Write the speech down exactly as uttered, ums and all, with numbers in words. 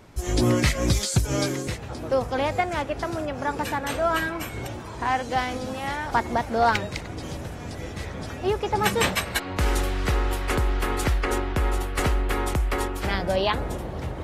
Tuh, kelihatan nggak kita mau nyebrang ke sana doang. Harganya empat bat doang. Yuk kita masuk. Nah, goyang.